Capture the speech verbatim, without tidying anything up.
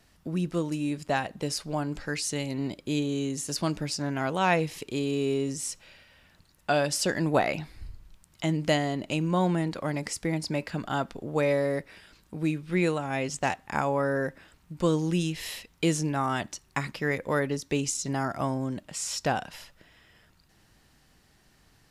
we believe that this one person is, this one person in our life is a certain way. And then a moment or an experience may come up where we realize that our belief is not accurate, or it is based in our own stuff.